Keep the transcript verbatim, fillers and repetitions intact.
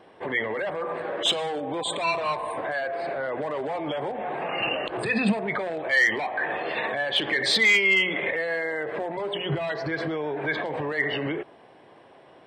or whatever. So we'll start off at uh, one oh one level. This is what we call a lock. As you can see, uh, for most of you guys, this will this configuration